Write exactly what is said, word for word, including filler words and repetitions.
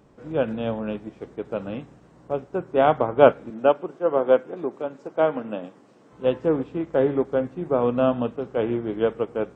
अन्याय होण्याची शक्यता नाही. फक्त त्या भागात इंदापूरच्या भागातल्या लोकांचं काय म्हणणं आहे याच्याविषयी काही लोकांची भावना मतं काही वेगळ्या प्रकारची